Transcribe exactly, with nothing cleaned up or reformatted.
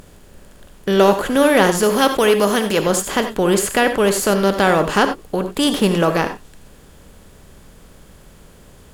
লক্ষ্ণৌৰ ৰাজহুৱা পৰিবহণ ব্যৱস্থাত পৰিষ্কাৰ পৰিচ্ছন্নতাৰ অভাৱ অতি ঘিণ লগা।